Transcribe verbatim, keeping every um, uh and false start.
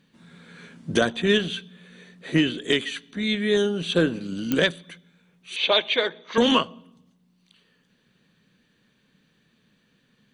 That is, his experience has left such a trauma